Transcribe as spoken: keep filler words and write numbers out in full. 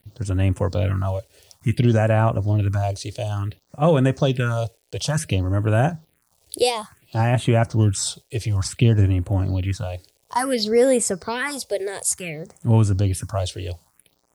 there's a name for it, but I don't know it. He threw that out of one of the bags he found. Oh, and they played the, the chess game. Remember that? Yeah. I asked you afterwards if you were scared at any point. What'd you say? I was really surprised, but not scared. What was the biggest surprise for you?